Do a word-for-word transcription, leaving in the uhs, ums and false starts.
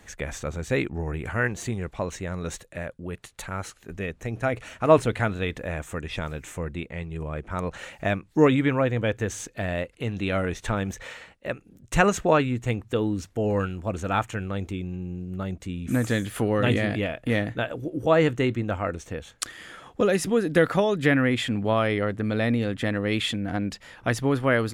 Next guest, as I say, Rory Ahern, Senior Policy Analyst uh, with Tasked, the think tank, and also a candidate uh, for the Seanad for the N U I panel. Um, Rory, you've been writing about this uh, in the Irish Times. Um, tell us why you think those born, what is it, after nineteen ninety? nineteen ninety-four, yeah. yeah. yeah. Now, why have they been the hardest hit? Well, I suppose they're called Generation Y, or the millennial generation, and I suppose why I was